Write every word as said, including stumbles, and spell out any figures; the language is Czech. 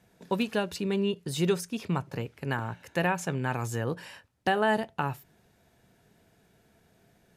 Ovíkal příjmení z židovských matrik, na která jsem narazil, Peler a